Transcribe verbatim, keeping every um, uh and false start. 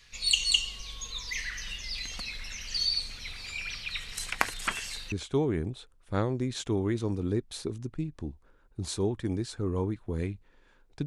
Historians found these stories on the lips of the people and sought in this heroic way